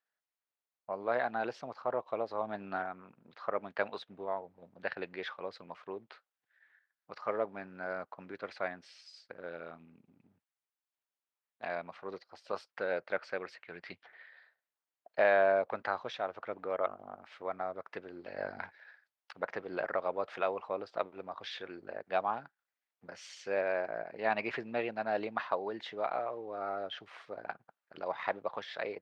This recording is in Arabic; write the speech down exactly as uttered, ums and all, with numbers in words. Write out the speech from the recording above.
والله أنا لسه متخرّج خلاص أهو من متخرّج من كام أسبوع وداخل الجيش خلاص المفروض، متخرّج من computer science آمم، آآ المفروض اتخصصت track cyber security. آآ كنت هاخش على فكرة تجارة ف وأنا باكتب ال باكتب ال الرغبات في الأول خالص قبل ما أخش الجامعة، بس يعني جه في دماغي إن أنا ليه ما احوّلش بقى وأشوف لو حابب أخش أي